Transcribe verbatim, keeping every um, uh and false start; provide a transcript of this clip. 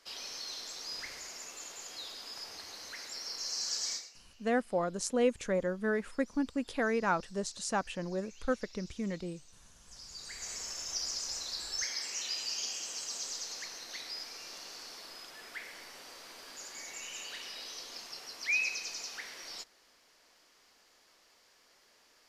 Therefore, the slave trader very frequently carried out this deception with perfect impunity.